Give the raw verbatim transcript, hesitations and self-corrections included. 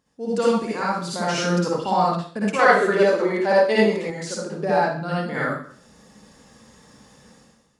We'll dump the Atom Smasher into the pond and try to forget that we've had anything except a bad nightmare.